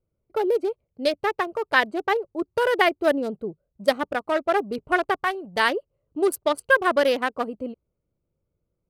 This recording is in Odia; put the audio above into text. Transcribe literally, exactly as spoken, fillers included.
କଲେ ଯେ ନେତା ତାଙ୍କ କାର୍ଯ୍ୟ ପାଇଁ ଉତ୍ତରଦାୟିତ୍ୱ ନିଅନ୍ତୁ, ଯାହା ପ୍ରକଳ୍ପର ବିଫଳତା ପାଇଁ ଦାୟୀ। ମୁଁ ସ୍ପଷ୍ଟ ଭାବରେ ଏହା କହିଥିଲି।